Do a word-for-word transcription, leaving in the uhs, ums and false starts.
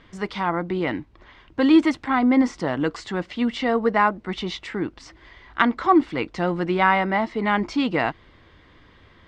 the Caribbean, Belize's Prime Minister looks to a future without British troops, and conflict over the I M F in Antigua